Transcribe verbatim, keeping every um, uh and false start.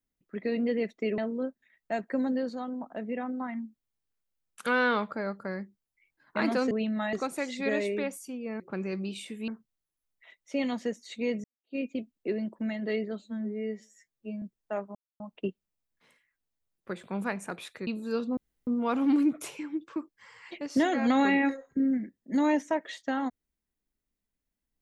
Porque eu ainda devo ter ele, eh, porque eu mandei-os on- a vir online. Ah, ok, ok. Eu Ah, não então sei o e-mail tu se consegues ver a cheguei. espécie eh, quando é bicho vivo. Sim, eu não sei se te cheguei a dizer que tipo, eu encomendei eles no dia seguinte estavam aqui. Pois convém, sabes que vivos eles não demoram muito tempo a Não, chegar. não Quando... é, hum, não é essa a questão.